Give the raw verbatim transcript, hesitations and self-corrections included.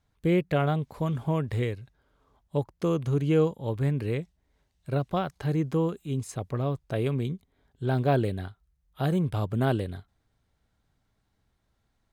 ᱯᱮ ᱴᱟᱲᱟᱝ ᱠᱷᱚᱱ ᱦᱚᱸ ᱰᱷᱮᱨ ᱚᱠᱛᱚ ᱫᱷᱩᱨᱤᱭᱟᱹ ᱳᱵᱷᱮᱱ ᱨᱮ ᱨᱟᱯᱟᱜ ᱛᱷᱟᱹᱨᱤ ᱫᱚ ᱤᱧ ᱥᱟᱯᱲᱟᱣ ᱛᱟᱭᱚᱢᱤᱧ ᱞᱟᱸᱜᱟ ᱞᱮᱱᱟ ᱟᱨᱤᱧ ᱵᱷᱟᱵᱽᱱᱟ ᱞᱮᱱᱟ ᱾